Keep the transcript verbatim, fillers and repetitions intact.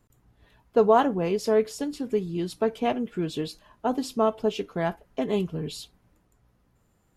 The waterways are extensively used by cabin cruisers, other small pleasure craft, and anglers.